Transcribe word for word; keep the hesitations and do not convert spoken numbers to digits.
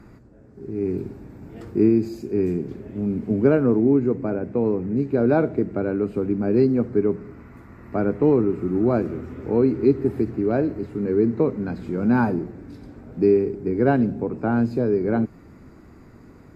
eh, es eh, un, un gran orgullo para todos, ni que hablar que para los olimareños, pero para todos los uruguayos. Hoy este festival es un evento nacional de, de gran importancia, de gran